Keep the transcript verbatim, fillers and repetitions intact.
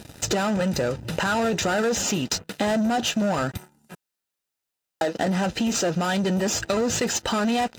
down window, power driver's seat, and much more. And have peace of mind in this oh six Pontiac